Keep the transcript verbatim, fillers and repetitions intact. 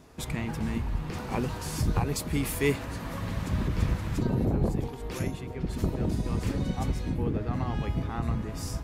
Just came to me, Alex, Alex P. Fit. It was great. She gave us something else to go. Honestly, boys, I don't know if I can on this.